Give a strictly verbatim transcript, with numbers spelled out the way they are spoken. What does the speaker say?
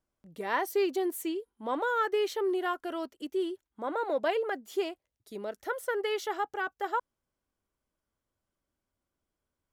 Gas agency मम आदेशं निराकरोत् इति मम मोबैल् मध्ये किमर्थं सन्देशः प्राप्तः?